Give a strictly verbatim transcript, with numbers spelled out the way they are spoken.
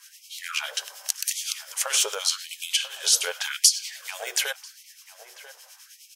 project. The first of those is thread types. You'll need thread